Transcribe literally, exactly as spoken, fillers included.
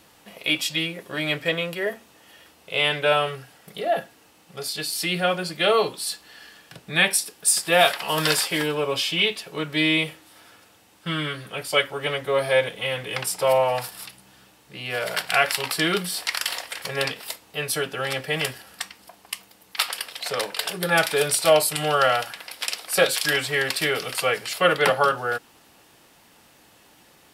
H D ring and pinion gear. And um, yeah, let's just see how this goes. Next step on this here little sheet would be, hmm, looks like we're going to go ahead and install the uh, axle tubes and then insert the ring and pinion. So we're going to have to install some more uh, set screws here too. It looks like there's quite a bit of hardware.